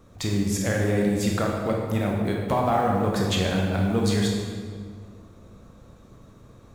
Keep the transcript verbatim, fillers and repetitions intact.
Geez, early eighties, you've got what, you know, Bob Arum looks at you and, and loves your